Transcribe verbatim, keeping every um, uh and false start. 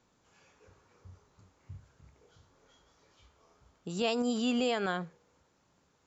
я не елена